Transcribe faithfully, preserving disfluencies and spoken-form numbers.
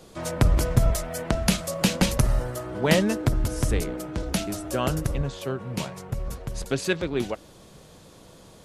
When sales is done in a certain way, specifically what